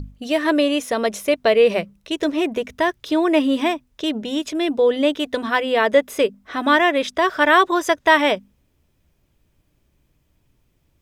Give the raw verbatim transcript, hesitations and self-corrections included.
यह मेरी समझ से परे है कि तुम्हें दिखता क्यों नहीं है कि बीच में बोलने की तुम्हारी आदत से हमारा रिश्ता खराब हो सकता है।